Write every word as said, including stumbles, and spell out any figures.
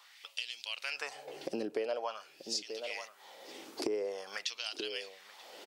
Es lo importante. En el penal, bueno, en el penal, bueno. Que me choca de atrás.